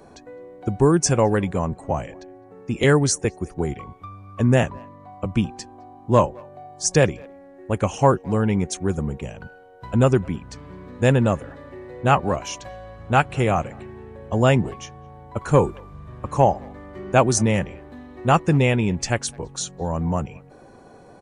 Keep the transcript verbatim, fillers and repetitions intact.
The birds had already gone quiet. The air was thick with waiting. And then, a beat. Low, steady, like a heart learning its rhythm again. Another beat, then another. Not rushed, not chaotic. A language, a code, a call. That was Nanny. Not the nanny in textbooks or on money.